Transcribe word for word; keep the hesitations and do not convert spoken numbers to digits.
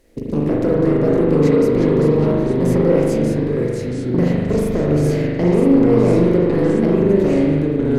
Трудно и подруги уже успели собирать. Да, представлюсь. Алина Леонидовна. Алина Леонидовна.